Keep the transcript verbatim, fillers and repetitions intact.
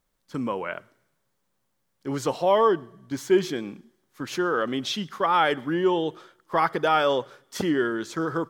to Moab. It was a hard decision for sure. I mean, she cried real crocodile tears. Her, her